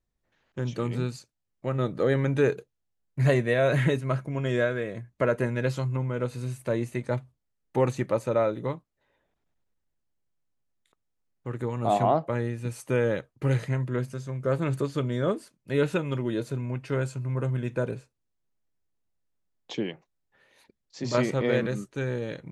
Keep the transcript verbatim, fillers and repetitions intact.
Sí. Entonces, bueno, obviamente la idea es más como una idea de, para tener esos números, esas estadísticas, por si pasara algo. Porque bueno, si un Ajá. país, este, por ejemplo, este es un caso en Estados Unidos, ellos se enorgullecen mucho de esos números militares. Sí. Sí, Vas sí. a ver em, este,